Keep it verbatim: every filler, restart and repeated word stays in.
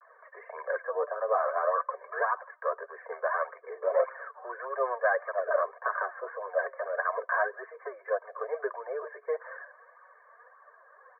بشیم، ارتباطان رو برقرار کنیم، ربط داده بشیم به هم دیگه. یعنی حضورمون در کنار هم، تخصصمون در کنار همون ارزشی که ایجاد میکنیم به گونه‌ای باشه که